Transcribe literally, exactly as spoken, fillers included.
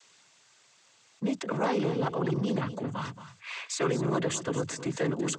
Nyt Raililla oli minäkuva. Se oli muodostunut tytön uskosta.